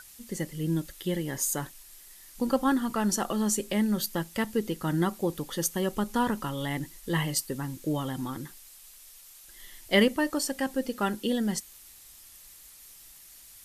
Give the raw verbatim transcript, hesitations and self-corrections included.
Kulttiset linnut -kirjassa, kuinka vanha kansa osasi ennustaa käpytikan nakutuksesta jopa tarkalleen lähestyvän kuoleman. Eri paikoissa käpytikan ilmestyy